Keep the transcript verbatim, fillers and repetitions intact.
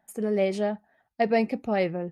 dalla lescha ei bein capeivel.